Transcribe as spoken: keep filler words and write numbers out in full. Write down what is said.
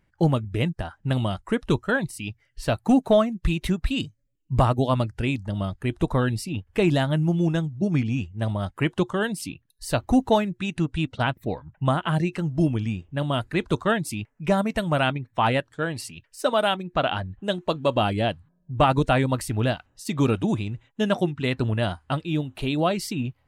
o magbenta ng mga cryptocurrency sa KuCoin P two P. Bago ka mag-trade ng mga cryptocurrency, kailangan mo munang bumili ng mga cryptocurrency. Sa KuCoin P two P platform, maaari kang bumili ng mga cryptocurrency gamit ang maraming fiat currency sa maraming paraan ng pagbabayad. Bago tayo magsimula, siguraduhin na nakumpleto mo na ang iyong K Y C